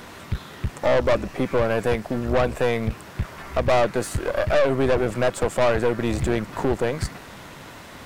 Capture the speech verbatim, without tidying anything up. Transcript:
all about the people. And I think one thing about this, everybody that we've met so far, is everybody's doing cool things.